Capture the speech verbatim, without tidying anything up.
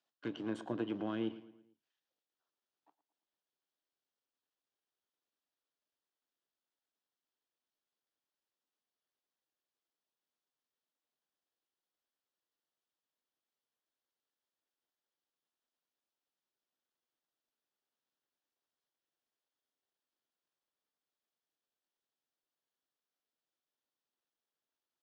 O que que nós conta de bom aí?